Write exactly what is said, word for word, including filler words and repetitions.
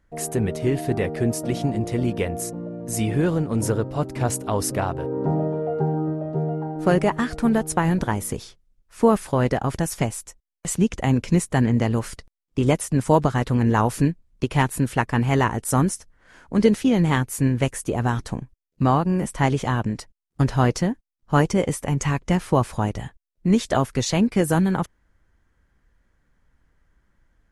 Texte mit Hilfe der künstlichen Intelligenz. Sie hören unsere Podcast-Ausgabe. Folge achthundertzweiunddreißig. Vorfreude auf das Fest. Es liegt ein Knistern in der Luft. Die letzten Vorbereitungen laufen, die Kerzen flackern heller als sonst und in vielen Herzen wächst die Erwartung. Morgen ist Heiligabend. Und heute? Heute ist ein Tag der Vorfreude. Nicht auf Geschenke, sondern auf